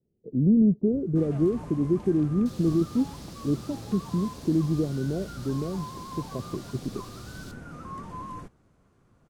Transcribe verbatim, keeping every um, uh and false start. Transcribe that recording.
L'unité de la gauche et des écologistes, mais aussi les sacrifices que le gouvernement demande aux Français. Écoutez.